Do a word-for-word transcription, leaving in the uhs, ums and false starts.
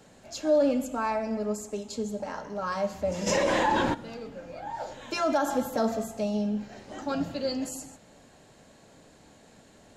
truly inspiring little speeches about life and they were brilliant. Filled us with self-esteem, confidence,